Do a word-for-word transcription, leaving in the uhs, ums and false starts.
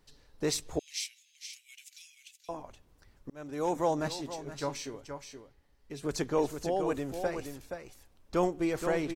this portion of God. Remember, the overall message of Joshua is we're to go forward in faith. Don't be afraid.